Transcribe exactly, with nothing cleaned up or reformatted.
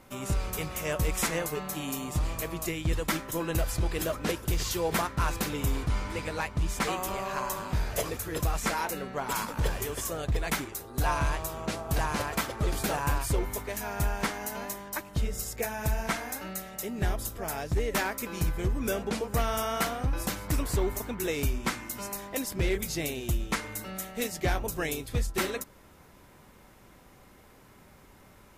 Inhale, exhale with ease. Every day of the week, rolling up, smoking up, making sure my eyes bleed. Nigga like me, stay get high. In the crib, outside in the ride. Yo, son, can I get a light? Light, yo, stop. I'm so fucking high, I can kiss the sky. And now I'm surprised that I could even remember my rhymes. Cause I'm so fucking blazed. And it's Mary Jane. It's got my brain twisted like